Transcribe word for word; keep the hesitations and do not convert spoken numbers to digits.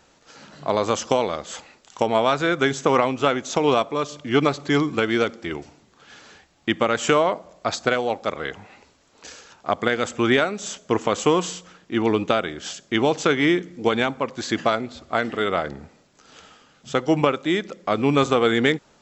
a les escoles, com a base d'instaurar uns hàbits saludables i un estil de vida actiu. I per això es treu al carrer. Aplega estudiants, professors i voluntaris i vol seguir guanyant participants any rere any. S'ha convertit en un esdeveniment